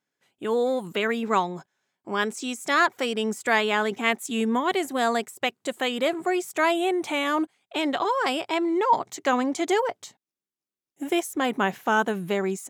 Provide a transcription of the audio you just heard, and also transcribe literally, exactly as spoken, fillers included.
You're very wrong. Once you start feeding stray alley cats, you might as well expect to feed every stray in town, and I am not going to do it." This made my father very sad.